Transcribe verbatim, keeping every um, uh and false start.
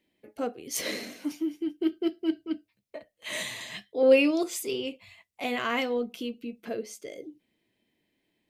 Puppies. We will see, and I will keep you posted.